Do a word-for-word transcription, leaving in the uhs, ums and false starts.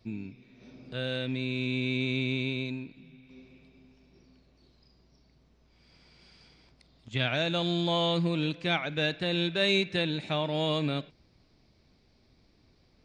آمين. جعل الله الكعبة البيت الحرام